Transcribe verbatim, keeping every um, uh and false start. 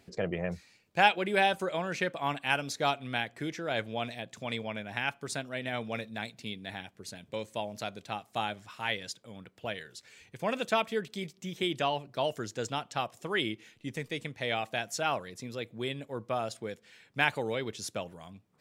it's going to be him. Pat, what do you have for ownership on Adam Scott and Matt Kuchar? I have one at twenty-one point five percent right now and one at nineteen point five percent. Both fall inside the top five of highest owned players. If one of the top-tier D K golfers does not top three, do you think they can pay off that salary? It seems like win or bust with McIlroy, which is spelled wrong,